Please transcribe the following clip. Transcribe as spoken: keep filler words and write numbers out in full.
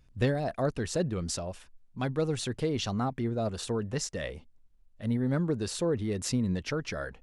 Thereat Arthur said to himself, "My brother Sir Kay shall not be without a sword this day." And he remembered the sword he had seen in the churchyard.